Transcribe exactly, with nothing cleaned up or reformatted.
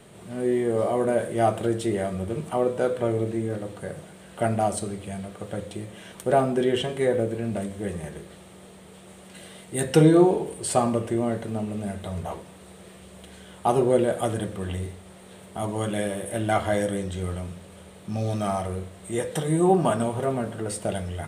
അവിടെ യാത്ര ചെയ്യാവുന്നതും അവിടുത്തെ പ്രകൃതികളൊക്കെ കണ്ടാസ്വദിക്കാനൊക്കെ പറ്റിയ ഒരു അന്തരീക്ഷം കേരളത്തിൽ ഉണ്ടാക്കി കഴിഞ്ഞാൽ എത്രയോ സാമ്പത്തികമായിട്ട് നമ്മൾ നേട്ടം ഉണ്ടാവും. അതുപോലെ അതിരപ്പള്ളി, അതുപോലെ എല്ലാ ഹൈ റേഞ്ചുകളും, മൂന്നാർ, എത്രയോ മനോഹരമായിട്ടുള്ള സ്ഥലങ്ങളാണ്.